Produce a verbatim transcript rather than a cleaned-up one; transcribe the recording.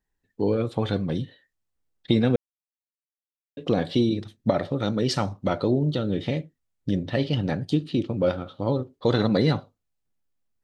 của phẫu thuật thẩm mỹ. Khi nói về, tức là khi bà phẫu thuật thẩm mỹ xong, bà có muốn cho người khác nhìn thấy cái hình ảnh trước khi phẫu bà phẫu phẫu thuật thẩm mỹ không?